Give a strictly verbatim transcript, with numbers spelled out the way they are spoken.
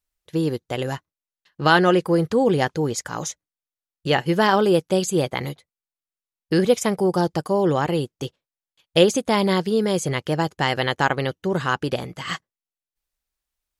viivyttelyä, vaan oli kuin tuuli ja tuiskaus. Ja hyvä oli, ettei sietänyt. Yhdeksän kuukautta koulua riitti. Ei sitä enää viimeisenä kevätpäivänä tarvinnut turhaa pidentää.